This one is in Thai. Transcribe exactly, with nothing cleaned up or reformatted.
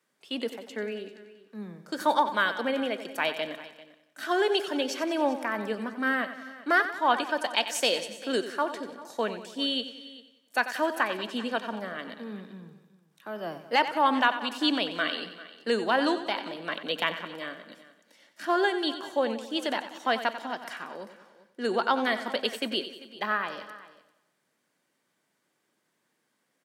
ที่ The Factory คือเขาออกมาก็ไม่ได้มีอะไรผิดใจกันอะเขาเลยมีคอนเนคชั่นในวงการเยอะมากๆมากพอที่เขาจะ access หรือเข้าถึงคนที่จะเข้าใจวิธีที่เขาทำงานอะเข้าใจและพร้อมรับวิธีใหม่ๆหรือว่ารูปแบบใหม่ๆในการทำงานเขาเลยมีคนที่จะแบบคอยซัพพอร์ตเขาหรือว่าเอางานเขาไป exhibit ได้